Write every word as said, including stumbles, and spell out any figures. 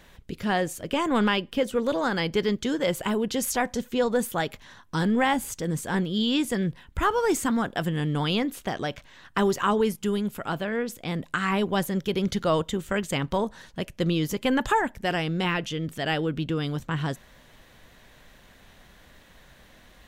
Because again, when my kids were little and I didn't do this, I would just start to feel this like unrest and this unease and probably somewhat of an annoyance that like I was always doing for others and I wasn't getting to go to, for example, like the music in the park that I imagined that I would be doing with my husband.